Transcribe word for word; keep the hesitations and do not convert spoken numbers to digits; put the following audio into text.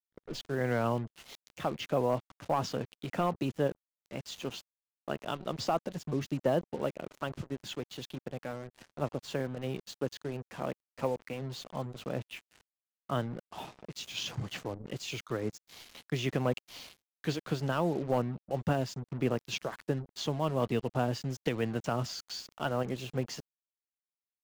screwing around, couch cover, classic. You can't beat it. It's just like I'm I'm sad that it's mostly dead, but like thankfully the Switch is keeping it going, and I've got so many split screen co- co-op games on the Switch, and oh, it's just so much fun. It's just great because you can like because because now one one person can be like distracting someone while the other person's doing the tasks, and I think it just makes it